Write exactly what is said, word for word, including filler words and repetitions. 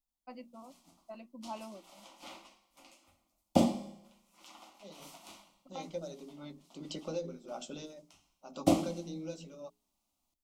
যেত তাহলে খুব ভালো হতো। হ্যাঁ একেবারে তুমি তুমি ঠিক কথাই বলেছো। আসলে তখনকার যে দিনগুলো ছিল